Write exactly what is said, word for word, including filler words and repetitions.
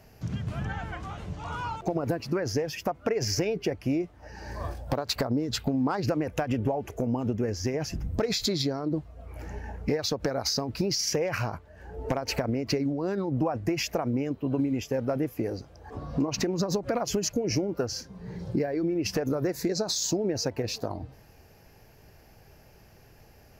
O comandante do Exército está presente aqui, praticamente com mais da metade do alto comando do Exército, prestigiando essa operação que encerra praticamente aí o ano do adestramento do Ministério da Defesa. Nós temos as operações conjuntas e aí o Ministério da Defesa assume essa questão.